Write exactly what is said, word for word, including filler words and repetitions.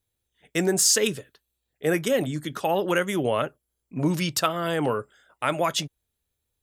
and then save it. And again, you could call it whatever you want, movie time, or I'm watching